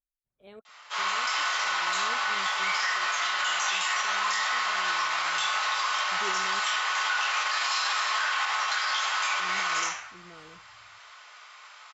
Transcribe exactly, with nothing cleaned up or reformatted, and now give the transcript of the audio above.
È un il male, il male.